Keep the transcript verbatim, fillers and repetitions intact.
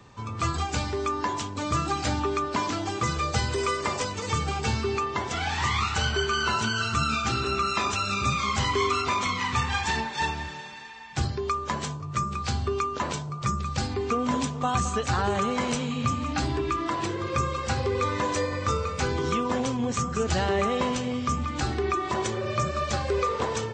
पास आए यूं मुस्कुराए